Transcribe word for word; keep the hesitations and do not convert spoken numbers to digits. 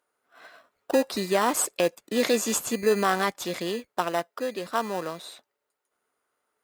Coquillas est irrésistiblement attiré par la queue des rats molosses.